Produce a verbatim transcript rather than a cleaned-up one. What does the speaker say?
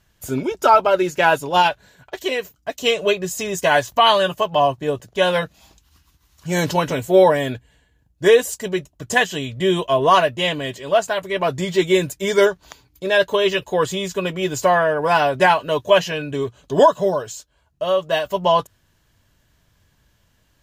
And we talk about these guys a lot. I can't I can't wait to see these guys finally on the football field together here in twenty twenty-four. And this could be potentially do a lot of damage. And let's not forget about D J Giddens either in that equation. Of course, he's going to be the starter without a doubt, no question, the, the workhorse of that football team.